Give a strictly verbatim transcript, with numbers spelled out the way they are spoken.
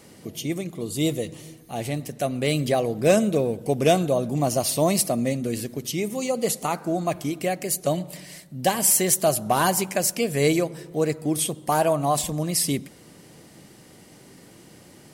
Executivo, inclusive a gente também dialogando, cobrando algumas ações também do Executivo, e eu destaco uma aqui, que é a questão das cestas básicas, que veio o recurso para o nosso município.